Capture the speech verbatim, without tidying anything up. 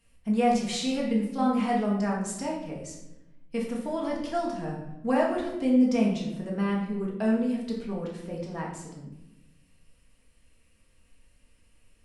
And yet if she had been flung headlong down the staircase, if the fall had killed her, where would have been the danger for the man who would only have deplored a fatal accident?